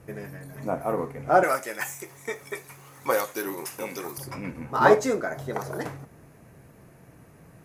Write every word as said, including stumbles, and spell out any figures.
ないないないあるわけないあるわけないまあやってるやってるんですよ、うんうんまあ、iTunes から聞けますよね